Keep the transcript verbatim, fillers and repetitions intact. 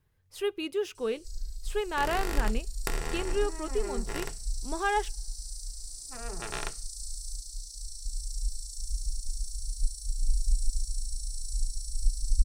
শ্রী পীযূষ গোয়েল, শ্রী নারায়ণ রানে, কেন্দ্রীয় প্রতিমন্ত্রী মহারাষ্ট্র